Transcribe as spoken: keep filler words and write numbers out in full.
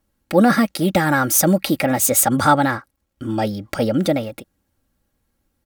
पुनः कीटानां सम्मुखीकरणस्य सम्भावना मयि भयं जनयति।